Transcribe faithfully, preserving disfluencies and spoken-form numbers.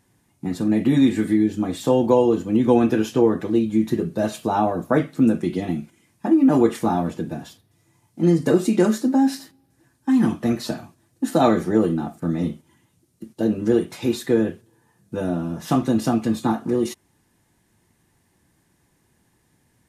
And so when I do these reviews, my sole goal is when you go into the store to lead you to the best flower right from the beginning. How do you know which flower is the best? And is Do-Si-Dos the best? I don't think so. This flower is really not for me. It doesn't really taste good. The something something's not really...